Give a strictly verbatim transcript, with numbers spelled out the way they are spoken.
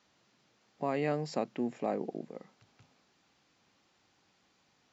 Wayang Satu Flyover